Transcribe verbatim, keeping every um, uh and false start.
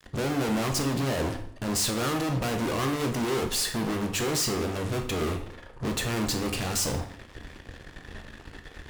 Then they mounted again, and surrounded by the army of the apes who were rejoicing in their victory, returned to the castle.